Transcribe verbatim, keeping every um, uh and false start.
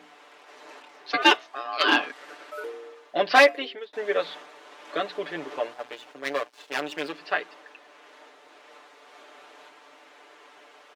Und zeitlich müssten wir das ganz gut hinbekommen, habe ich. Oh mein Gott, wir haben nicht mehr so viel Zeit.